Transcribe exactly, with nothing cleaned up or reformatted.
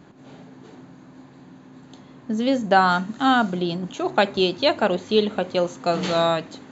звезда. а блин че хотеть, я карусель хотел сказать